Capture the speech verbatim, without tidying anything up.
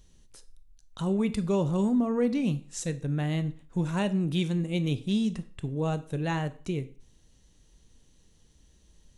"Are we to go home already?" said the man, who hadn't given any heed to what the lad did.